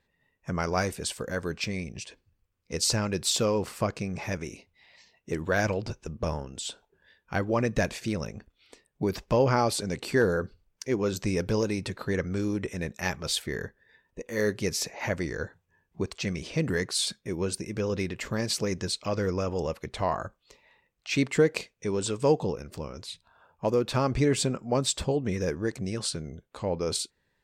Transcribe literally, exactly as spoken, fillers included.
and my life is forever changed. It sounded so fucking heavy. It rattled the bones. I wanted that feeling. With Bauhaus and The Cure, it was the ability to create a mood and an atmosphere. The air gets heavier. With Jimi Hendrix, it was the ability to translate this other level of guitar. Cheap Trick, it was a vocal influence. Although Tom Peterson once told me that Rick Nielsen called us